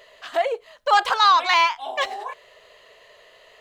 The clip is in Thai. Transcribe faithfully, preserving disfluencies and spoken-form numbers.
เฮ้ยตัวถลอกแหละ